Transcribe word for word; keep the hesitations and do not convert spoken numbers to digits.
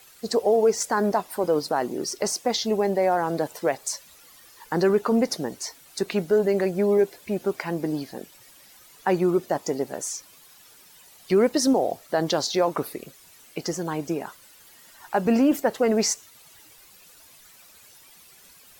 to always stand up for those values, especially when they are under threat, and a recommitment to keep building a Europe people can believe in, a Europe that delivers. Europe is more than just geography. It is an idea. I believe that when we